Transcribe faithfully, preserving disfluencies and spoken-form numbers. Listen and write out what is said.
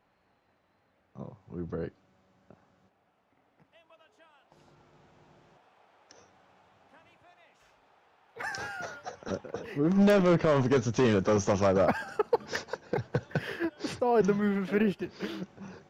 Oh, we break. In with a chance. Can he finish? We've never come up against a team that does stuff like that. Started the move and finished it.